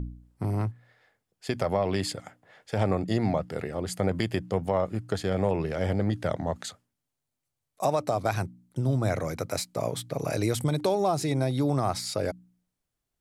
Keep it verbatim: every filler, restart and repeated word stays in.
Mm-hmm. Sitä vaan lisää. Sehän on immateriaalista. Ne bitit on vaan ykkösiä ja nollia. Eihän ne mitään maksa. Avataan vähän numeroita tästä taustalla. Eli jos me nyt ollaan siinä junassa ja